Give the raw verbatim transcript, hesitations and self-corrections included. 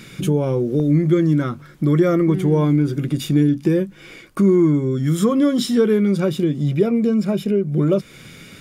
좋아하고 웅변이나 노래하는 거 음. 좋아하면서 그렇게 지낼 때 그 유소년 시절에는 사실 입양된 사실을 몰랐